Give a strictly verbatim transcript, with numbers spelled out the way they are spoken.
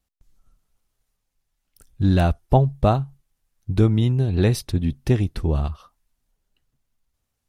La pampa domine l'est du territoire.